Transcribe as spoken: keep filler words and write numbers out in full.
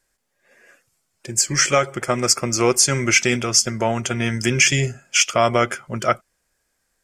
Den Zuschlag bekam das Konsortium bestehend aus den Bauunternehmen Vinci, Strabag und Ak